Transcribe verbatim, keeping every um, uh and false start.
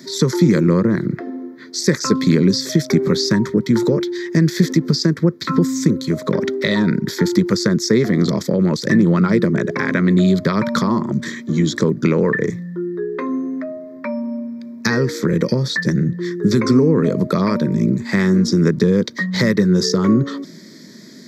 Sophia Loren. Sex appeal is fifty percent what you've got, and fifty percent what people think you've got, and fifty percent savings off almost any one item at adam and eve dot com. Use code GLORY. Alfred Austin, the glory of gardening, hands in the dirt, head in the sun,